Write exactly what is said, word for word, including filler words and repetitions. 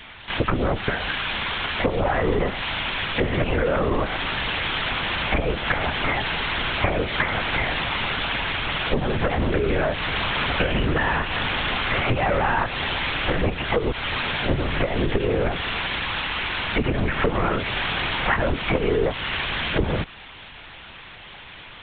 Uniform Hotel